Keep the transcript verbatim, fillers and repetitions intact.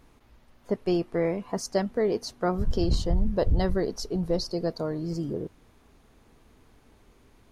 The paper has tempered its provocation but never its investigatory zeal.